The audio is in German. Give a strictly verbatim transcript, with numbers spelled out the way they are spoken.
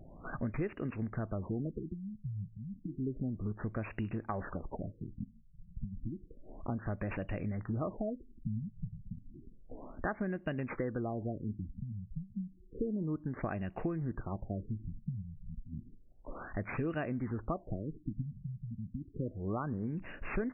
und hilft unserem Körper somit, den ausgeglichenen Blutzuckerspiegel aufrecht zu erhalten. Ein verbesserter Energiehaushalt. Dafür nutzt man den Stabilizer in zehn Minuten vor einer kohlenhydratreichen. Als Hörer in dieses Podcast Running fünf